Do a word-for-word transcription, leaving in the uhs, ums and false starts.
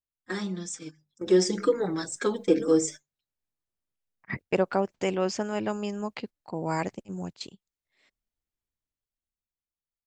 Ay, no sé, yo soy como más cautelosa. Ay, pero cautelosa no es lo mismo que cobarde, Mochi.